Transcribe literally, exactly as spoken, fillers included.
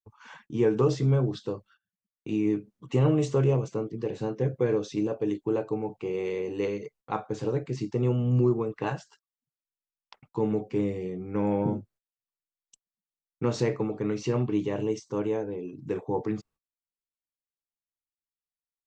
Y el dos sí me gustó. Y tiene una historia bastante interesante, pero sí la película como que le, a pesar de que sí tenía un muy buen cast, como que no, no sé, como que no hicieron brillar la historia del, del juego principal.